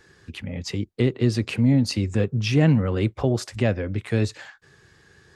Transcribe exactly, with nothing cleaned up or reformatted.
community. It is a community that generally pulls together because